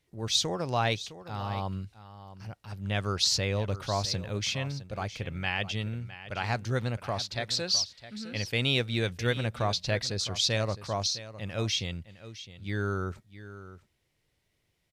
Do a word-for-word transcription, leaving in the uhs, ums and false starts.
we're sort of like, sort of um, like um, I've never sailed never across sailed an ocean, across an but, ocean I could imagine, but I could imagine, but I have driven across Texas, across Texas. Mm-hmm. And if any of you have driven across Texas or sailed across an ocean, you're, you're